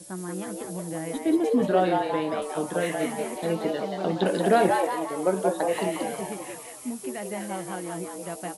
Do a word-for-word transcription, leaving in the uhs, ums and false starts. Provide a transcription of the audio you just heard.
Utamanya untuk menggait. في ناس ودرايف باين أو درايفنج حاجة كده أو درا- درايف يعني برضه حاجات ال- Mungkin ada hal-hal yang dapat